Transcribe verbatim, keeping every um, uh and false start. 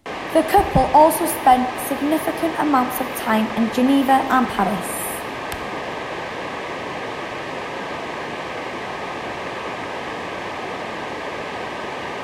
The couple also spent significant amounts of time in Geneva and Paris.